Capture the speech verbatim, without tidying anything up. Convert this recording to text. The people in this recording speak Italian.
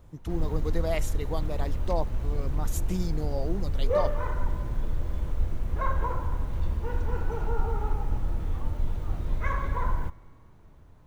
ventuno come poteva essere quando era il top mastino, uno tra i top.